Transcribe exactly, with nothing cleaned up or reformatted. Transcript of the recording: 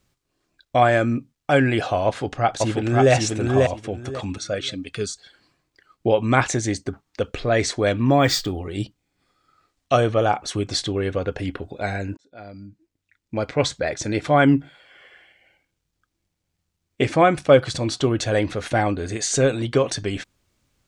I am only half, or perhaps even or perhaps less even than less half of the conversation, because what matters is the, the place where my story overlaps with the story of other people and um, my prospects. And if I'm if I'm focused on storytelling for founders, it's certainly got to be